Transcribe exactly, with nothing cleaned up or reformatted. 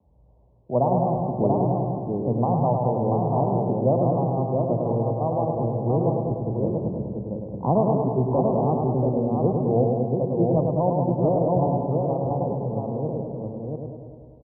What I have to do in my household is I need to govern my household if my wife is willing to submit. I don't need to do something else because an individual that she comes home and bread, home and bread, I have to submit.